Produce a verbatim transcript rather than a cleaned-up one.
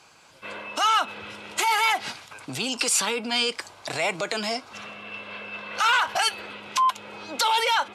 हाँ, है, है। व्हील के साइड में एक रेड बटन है। हाँ, दबा दिया।